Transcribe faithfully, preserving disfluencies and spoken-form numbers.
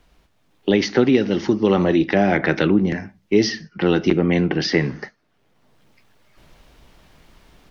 La història del futbol americà a Catalunya és relativament recent.